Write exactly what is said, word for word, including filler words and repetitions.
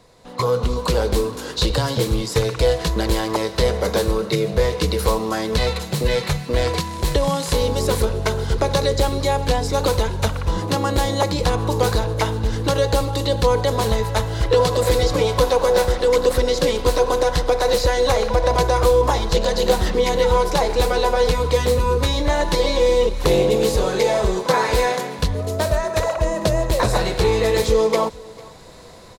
Go do go, she can't hear me say ke, nanya nyete, but I know they beg it from my neck, neck, neck. They won't see me suffer, uh, but I jam their plans like a uh, now my nine like the apple baka, uh, now they come to the board of my life, uh, they want to finish me, quata quata, they want to finish me, quata quata, but I shine like bata bata, oh my jigga jigga, me and the hot like lava lava, you can do me nothing. Baby, me solely a hoop, I am. As I play, let it show.